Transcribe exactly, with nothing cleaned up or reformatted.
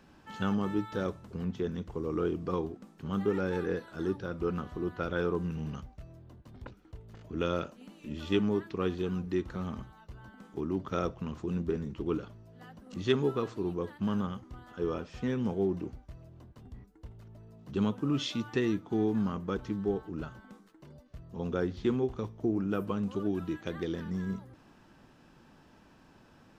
caman bɛ taa kuncɛ ni kɔlɔlɔ ye baw tuma dɔ la yɛrɛ ale t'a dɔn nafolo taara yɔrɔ minnu na o la Gémeaux troisième décan olu ka kunnafoni bɛ nin cogo la. Gémeaux ka foroba kuma na ayiwa fiɲɛ mɔgɔw don jamakulu si tɛ yen ko maaba ti bɔ u la nka Gémeaux ka kow laban cogo de ka gɛlɛn ni